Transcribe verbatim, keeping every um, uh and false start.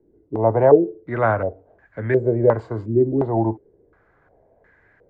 l'hebreu i l'àrab, a més de diverses llengües europees.